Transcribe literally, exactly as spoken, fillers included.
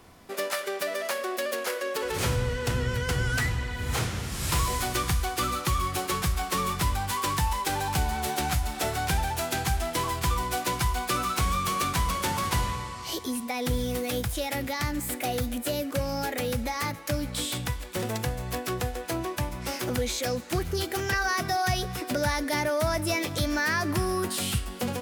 Из долины Терганской, где горы до туч, вышел путник молодой, благороден и могуч.